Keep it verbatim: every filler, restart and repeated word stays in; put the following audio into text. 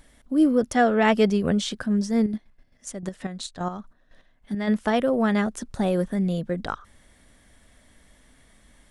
"We will tell Raggedy when she comes in," said the French doll, and then Fido went out to play with a neighbor doll.